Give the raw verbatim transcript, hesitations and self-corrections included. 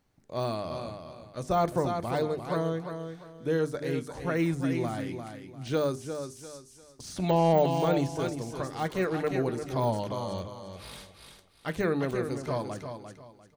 uh, aside from aside violent, from crime, crime, there's, there's a crazy, crazy like, like just, just small, small money system. Money system. I can't remember I can't what it's called. called. Uh, I can't remember I can't if it's called like, like